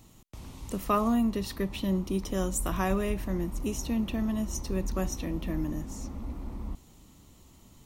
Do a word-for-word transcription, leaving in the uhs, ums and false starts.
The following description details the highway from its eastern terminus to its western terminus.